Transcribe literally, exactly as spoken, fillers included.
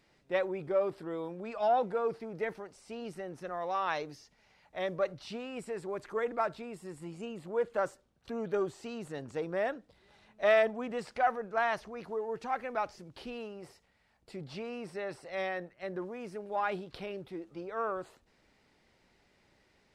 that we go through. And we all go through different seasons in our lives. And but Jesus, what's great about Jesus is he's with us through those seasons. Amen? And we discovered last week, we were talking about some keys to Jesus and, and the reason why he came to the earth.